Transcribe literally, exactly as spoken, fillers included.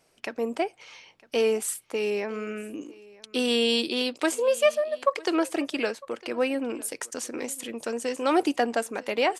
básicamente. Este, mm, y, y pues mis días son un poquito más tranquilos porque voy en sexto semestre, entonces no metí tantas materias,